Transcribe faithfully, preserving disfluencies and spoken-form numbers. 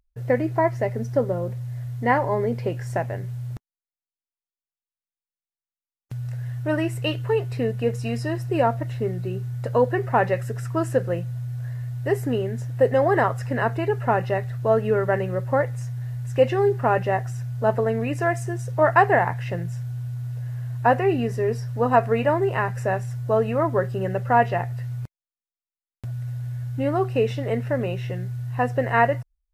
thirty-five seconds to load, now only takes seven. Release eight point two gives users the opportunity to open projects exclusively. This means that no one else can update a project while you are running reports, scheduling projects, leveling resources, or other actions. Other users will have read-only access while you are working in the project. New location information has been added